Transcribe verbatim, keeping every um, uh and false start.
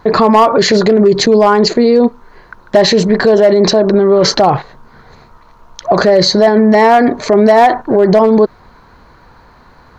to come up, it's just going to be two lines for you. That's just because I didn't type in the real stuff. Okay, so then, then from that, we're done with